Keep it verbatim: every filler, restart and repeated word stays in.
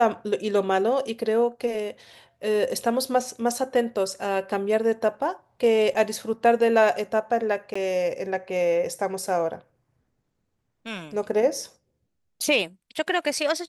lo- y lo malo y creo que eh, estamos más, más atentos a cambiar de etapa que a disfrutar de la etapa en la que, en la que estamos ahora. Mm. ¿No crees? Sí, yo creo que sí. O sea,